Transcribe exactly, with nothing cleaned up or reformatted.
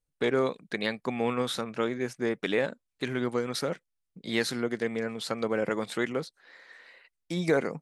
pero tenían como unos androides de pelea, que es lo que pueden usar, y eso es lo que terminan usando para reconstruirlos. Y claro,